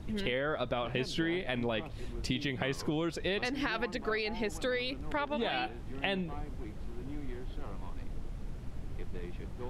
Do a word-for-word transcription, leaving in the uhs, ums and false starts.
mm-hmm. care about history and like teaching high schoolers it. And have a degree in history, probably. Yeah, and... If they should go